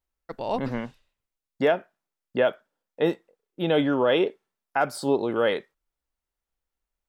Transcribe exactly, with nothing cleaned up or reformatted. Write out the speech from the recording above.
Mm-hmm. Yep. Yep. It, you know, you're right. Absolutely right.